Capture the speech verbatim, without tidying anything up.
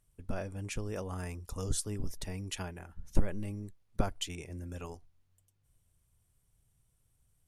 by eventually allying closely with Tang China, threatening Baekje in the middle.